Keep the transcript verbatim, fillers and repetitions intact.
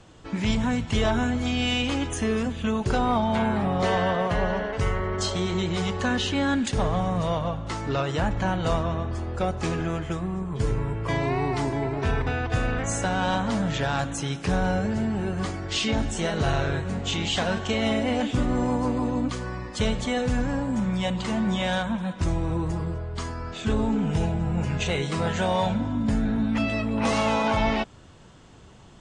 Vì hai tia ý chữ lưu cao chỉ ta xiên trò lo ya ta lo có từ lu lu cu xa ra chỉ khờ xiết chia lờ chỉ sợ kẻ lu che che nhận thiên nhà tu lu mù che yêu rong